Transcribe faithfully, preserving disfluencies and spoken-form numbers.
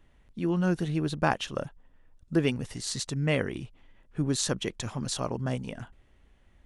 you will know that he was a bachelor, living with his sister Mary, who was subject to homicidal mania.